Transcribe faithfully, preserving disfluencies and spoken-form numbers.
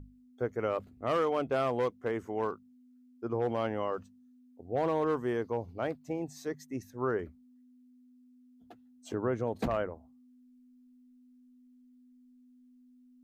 pick it up. I already went down, looked, paid for it, did the whole nine yards. A one-owner vehicle, nineteen sixty-three. It's the original title.